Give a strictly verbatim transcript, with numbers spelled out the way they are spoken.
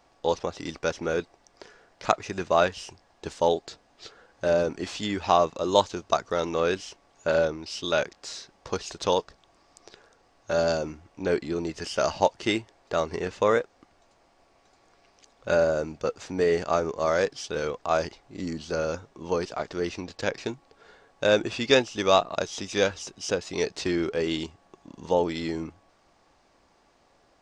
automatic use best mode, capture device default. Um, if you have a lot of background noise, um, select push to talk. Um, note you'll need to set a hotkey down here for it. Um, but for me, I'm alright, so I use uh, voice activation detection. Um, if you're going to do that, I suggest setting it to a volume